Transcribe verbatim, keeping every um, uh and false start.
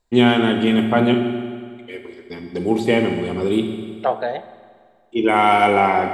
España, aquí en España, eh, pues, de, de Murcia y me mudé a Madrid. Ok. Y la, la